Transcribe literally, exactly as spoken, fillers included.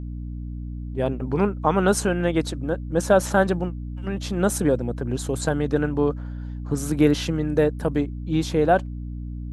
Yani bunun ama nasıl önüne geçip ne- mesela sence bunun için nasıl bir adım atabilir? Sosyal medyanın bu hızlı gelişiminde tabii iyi şeyler